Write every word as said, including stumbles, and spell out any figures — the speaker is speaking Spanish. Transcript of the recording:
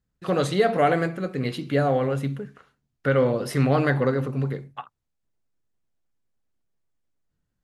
conocía, probablemente la tenía chipeada o algo así, pues. Pero Simón me acuerdo que fue como que,